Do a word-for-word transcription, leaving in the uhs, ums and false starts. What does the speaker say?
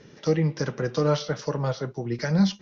interpretó las reformas republicanas